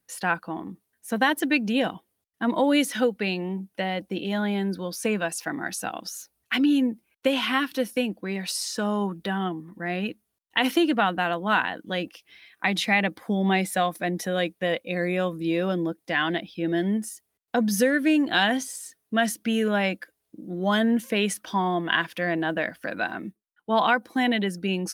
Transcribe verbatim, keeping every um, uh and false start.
Stockholm. So that's a big deal. I'm always hoping that the aliens will save us from ourselves. I mean, they have to think we are so dumb, right? I think about that a lot. Like, I try to pull myself into like the aerial view and look down at humans. Observing us must be like one face palm after another for them. While our planet is being